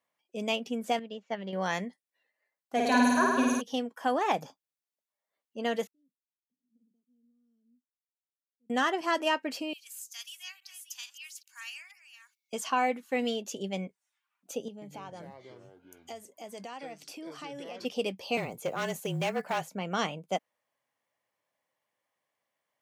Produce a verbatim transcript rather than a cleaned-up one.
in nineteen seventy seventy-one that Johns Hopkins became co-ed. You know, to not have had the opportunity to study there just ten years prior is hard for me to even to even fathom. As as a daughter of two highly educated parents, it honestly never crossed my mind that